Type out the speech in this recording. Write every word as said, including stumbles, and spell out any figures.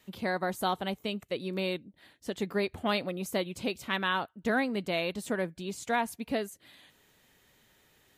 care of ourselves. And I think that you made such a great point when you said you take time out during the day to sort of de-stress, because